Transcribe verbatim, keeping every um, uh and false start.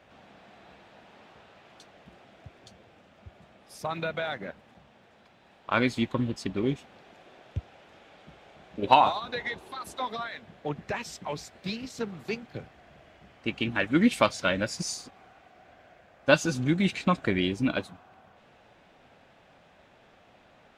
Van der Berge. Alex, wie kommt jetzt hier durch? Oha. Oh, der geht fast noch rein. Und das aus diesem Winkel. Der ging halt wirklich fast rein. Das ist, das ist wirklich knapp gewesen. Also